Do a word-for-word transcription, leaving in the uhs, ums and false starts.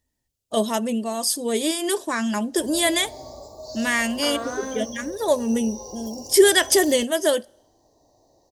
Ở Hòa Bình có suối nước khoáng nóng tự nhiên ấy, mà nghe nổi tiếng À, lắm rồi mà mình ừ, chưa đặt chân đến bao giờ.